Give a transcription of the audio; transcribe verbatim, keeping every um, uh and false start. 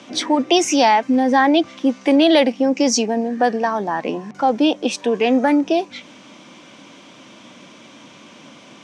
छोटी सी ऐप न जाने कितनी लड़कियों के जीवन में बदलाव ला रही है, कभी स्टूडेंट बन के